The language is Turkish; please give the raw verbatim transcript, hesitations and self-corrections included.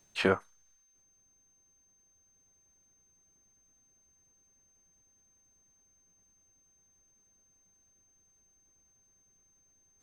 Tja.